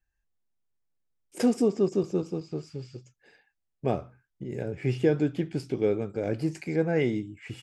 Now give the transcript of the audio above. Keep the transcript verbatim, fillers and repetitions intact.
そうそうそうそうそうそうそうそうそう。まあ、いや、フィッシュチップスとか、なんか味付けがないフィッシ